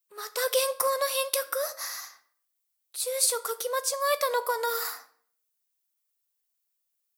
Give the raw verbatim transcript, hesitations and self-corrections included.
また原稿の返却？住所書き間違えたのかな。